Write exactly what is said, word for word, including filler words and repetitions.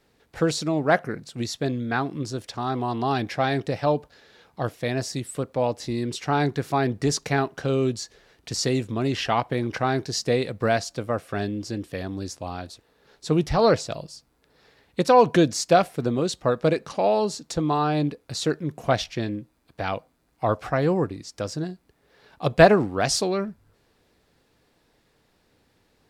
personal records. We spend mountains of time online trying to help our fantasy football teams, trying to find discount codes to save money shopping, trying to stay abreast of our friends and families' lives. So we tell ourselves, it's all good stuff for the most part, but it calls to mind a certain question about our priorities, doesn't it? A better wrestler?